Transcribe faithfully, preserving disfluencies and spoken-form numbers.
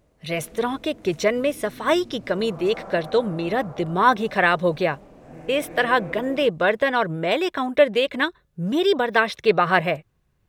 Restaurant के kitchen में सफाई की कमी देखकर तो मेरा दिमाग ही खराब हो गया। इस तरह गंदे बर्तन और मैले काउंटर देखना मेरी बर्दाश्त के बाहर है।